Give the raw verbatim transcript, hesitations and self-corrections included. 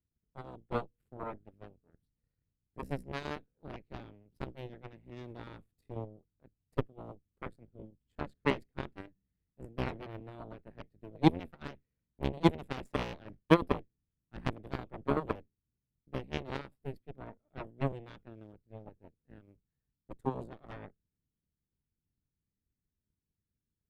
all built for developers. This is not like um, something you're going to hand off to a typical person who just creates content and is not going to know what the heck to do. Even if I, I mean, even if I say I built it, I have a developer build it, they hand it off, these people are, are really not going to know what to do with it. And the tools are